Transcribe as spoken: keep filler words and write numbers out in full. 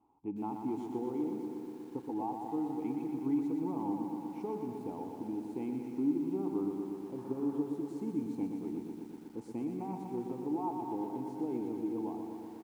Did not the historians, the philosophers of ancient Greece and Rome, show themselves to be the same shrewd observers as those of succeeding centuries, the same masters of the logical and slaves of the illogical?